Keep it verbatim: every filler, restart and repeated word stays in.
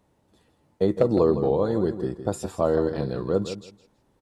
A toddler boy with a pacifier and a red shirt